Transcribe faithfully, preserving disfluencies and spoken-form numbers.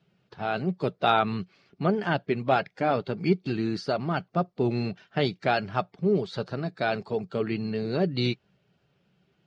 ฐานก็ตามมันอาจเป็นบาทก้าวทำอิฐหรือสามารถปรับปรุงให้การรับรู้สถานการณ์ของเกาหลีเหนือดี